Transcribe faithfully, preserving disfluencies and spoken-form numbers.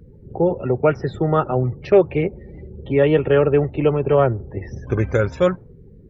a lo cual se suma a un choque que hay alrededor de un kilómetro antes. ¿Tuviste el sol?